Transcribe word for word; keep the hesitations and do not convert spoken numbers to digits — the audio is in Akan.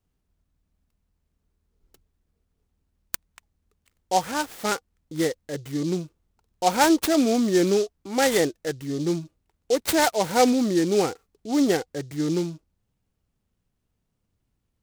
Ɔha fa yɛ aduonum. Ɔha nkyɛmu mmienu ma yɛn aduonum. Wokyɛ ɔha mu mmienu a, wonya aduonum.